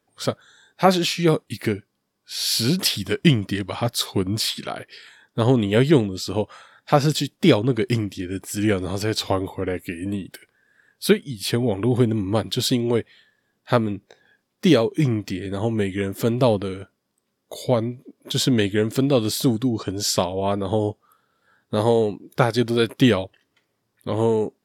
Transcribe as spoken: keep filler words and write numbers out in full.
是它是需要一个实体的硬碟把它存起来，然后你要用的时候，它是去调那个硬碟的资料，然后再传回来给你的。所以以前网络会那么慢，就是因为他们调硬碟，然后每个人分到的宽，就是每个人分到的速度很少啊，然后然后大家都在调，然后